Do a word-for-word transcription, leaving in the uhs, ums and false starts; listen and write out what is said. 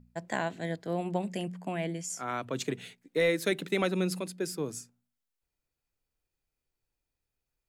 Já tava, já tô há um bom tempo com eles. Ah, pode crer. É, sua equipe tem mais ou menos quantas pessoas?